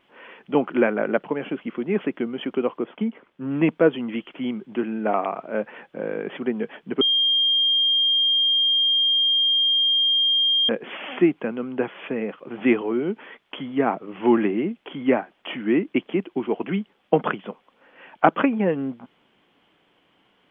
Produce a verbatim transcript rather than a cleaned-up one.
Donc la, la, la première chose qu'il faut dire, c'est que M. Khodorkovsky n'est pas une victime de la, euh, euh, si vous voulez, ne, ne peut c'est un homme d'affaires véreux qui a volé, qui a tué et qui est aujourd'hui en prison. Après, il y a une